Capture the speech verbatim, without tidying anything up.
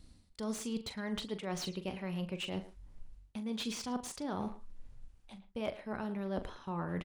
Dulcie turned to the dresser to get her handkerchief, and then she stopped still and bit her underlip hard.